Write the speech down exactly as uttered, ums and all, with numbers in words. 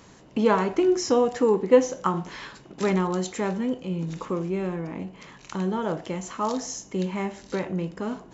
yeah, I think so too because um when I was traveling in Korea right a lot of guest house they have bread maker